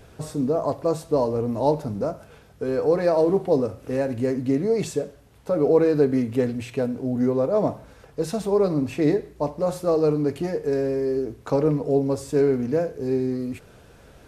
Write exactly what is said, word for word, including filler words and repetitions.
Aslında Atlas Dağları'nın altında e, oraya Avrupalı eğer gel, geliyor ise tabii oraya da bir gelmişken uğruyorlar ama esas oranın şeyi Atlas Dağları'ndaki e, karın olması sebebiyle e,